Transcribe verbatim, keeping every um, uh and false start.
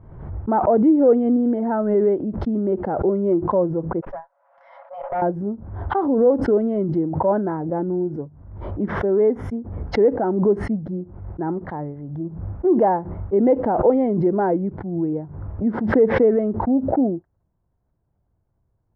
ma ọ dịghị onye n'ime ha nwere ike ime ka onye nke ọzọ kweta. N'ikpeazụ, ha hụrụ otu onye njem ka ọ na-aga n'ụzọ. Ifufe wee sị, "Chere ka m gosi gị na m karịrị gị." M ga-eme ka onye njem a yipụ uwe ya. Ifufe fere nke ukwuu.